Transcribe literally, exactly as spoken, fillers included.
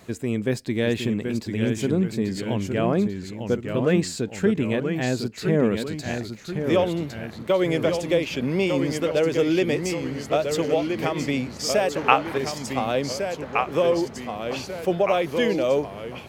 As the investigation, the investigation into the incident is ongoing, is ongoing, but police are treating it as a terrorist attack. The ongoing investigation means that there is a limit uh, to what can be said at this time, though from what I do know,